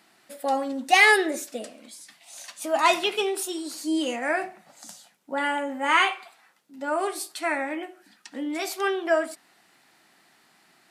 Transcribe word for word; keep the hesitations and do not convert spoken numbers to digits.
falling down the stairs. So as you can see here, while that those turn, when this one goes